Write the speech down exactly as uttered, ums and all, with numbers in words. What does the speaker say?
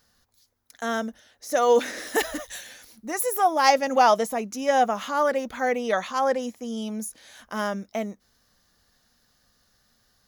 Um, so this is alive and well, this idea of a holiday party or holiday themes. Um, and